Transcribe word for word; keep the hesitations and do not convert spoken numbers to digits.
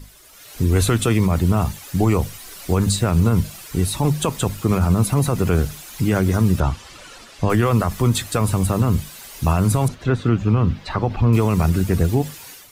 외설적인 말이나 모욕, 원치 않는 이 성적 접근을 하는 상사들을 이야기합니다. 어, 이런 나쁜 직장 상사는 만성 스트레스를 주는 작업 환경을 만들게 되고